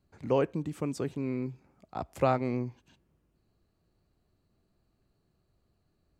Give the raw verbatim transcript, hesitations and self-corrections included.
Leuten, die von solchen Abfragen